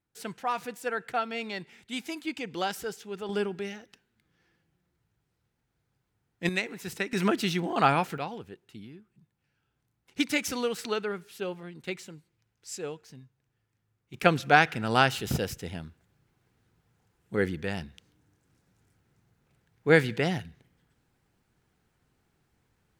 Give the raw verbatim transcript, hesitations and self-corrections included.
some prophets that are coming, and do you think you could bless us with a little bit? And Naaman says, take as much as you want. I offered all of it to you. He takes a little slither of silver and takes some silks, and he comes back, and Elisha says to him, where have you been? Where have you been?